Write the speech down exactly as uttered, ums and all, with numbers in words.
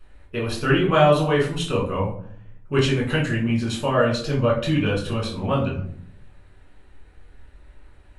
It was thirty miles away from Stokoe, which in the country means as far as Timbuktu does to us in London.